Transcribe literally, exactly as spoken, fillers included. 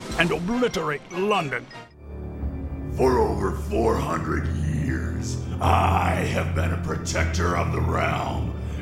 and obliterate London. For over four hundred years, I have been a protector of the realm,